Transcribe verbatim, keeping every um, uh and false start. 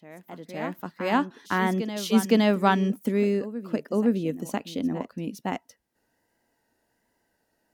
editor, Fakria, and, and she's going to run through a quick overview of the section and what can we expect.